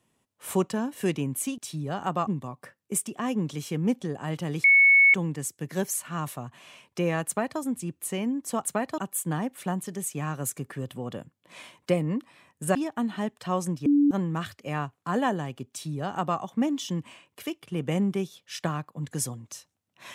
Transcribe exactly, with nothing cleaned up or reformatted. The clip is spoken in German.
Futter für den Ziehtier, aber Bock, ist die eigentliche mittelalterliche des Begriffs Hafer, der zweitausendsiebzehn zur zweiten Arzneipflanze des Jahres gekürt wurde. Denn seit viereinhalbtausend Jahren macht er allerlei Getier, aber auch Menschen quick, lebendig, stark und gesund.